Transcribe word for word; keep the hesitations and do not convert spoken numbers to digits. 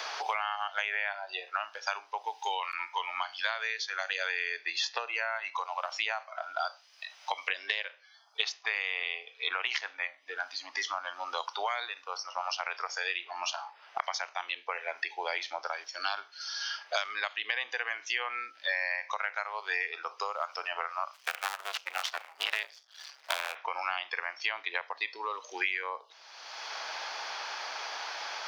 un poco la, la idea ayer, ¿no? Empezar un poco con, con humanidades, el área de, de historia, iconografía, para la, comprender este el origen de, del antisemitismo en el mundo actual. Entonces nos vamos a retroceder y vamos a, a pasar también por el antijudaísmo tradicional. Um, la primera intervención eh, corre a cargo del doctor Antonio Bernardo Espinosa Ramírez, eh, con una intervención que lleva por título El judío